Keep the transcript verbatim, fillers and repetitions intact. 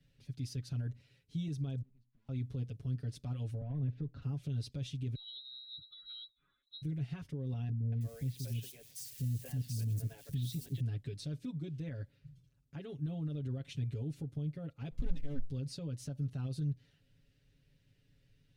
fifty-six hundred. He is my value play at the point guard spot overall, and I feel confident, especially given they're going to have to rely on Murray, especially against the Mavericks. Isn't that good? So I feel good there. I don't know another direction to go for point guard. I put in Eric Bledsoe at seven thousand.